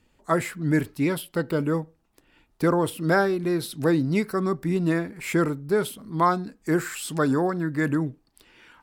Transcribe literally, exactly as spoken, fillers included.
aš mirties takeliu, tyros meilės vainiką nupynė širdis man iš svajonių gėlių.